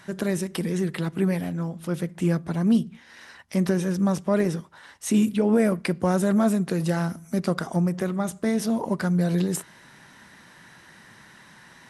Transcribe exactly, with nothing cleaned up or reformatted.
trece, quiere decir que la primera no fue efectiva para mí. Entonces es más por eso. Si yo veo que puedo hacer más, entonces ya me toca o meter más peso o cambiar el